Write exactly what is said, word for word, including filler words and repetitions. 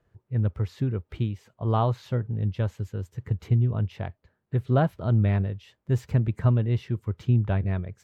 in the pursuit of peace allows certain injustices to continue unchecked. If left unmanaged, this can become an issue for team dynamics